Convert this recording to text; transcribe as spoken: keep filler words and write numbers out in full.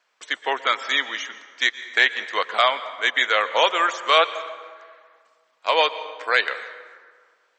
most important thing we should t- take into account, maybe there are others, but how about prayer?